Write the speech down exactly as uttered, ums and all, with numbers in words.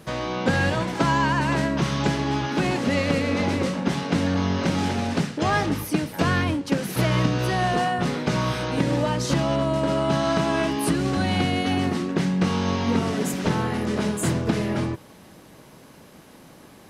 Burn on fire with it. Once you find your center, you are sure to win. Your spine must fail.